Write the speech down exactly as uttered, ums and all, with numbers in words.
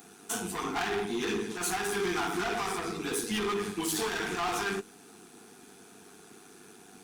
von eingehen. Das heißt, wenn wir nach Gladbach was investieren, muss vorher klar sein,